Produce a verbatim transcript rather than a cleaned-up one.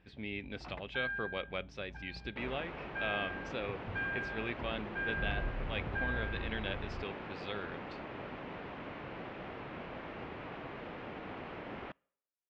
gives me nostalgia for what websites used to be like. Um, so it's really fun that that like corner of the internet is still preserved.